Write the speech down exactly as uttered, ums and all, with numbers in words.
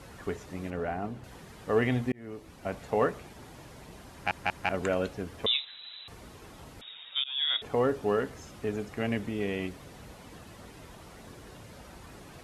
twisting it around. Or we're going to do a torque, a relative torque. Torque works is it's going to be a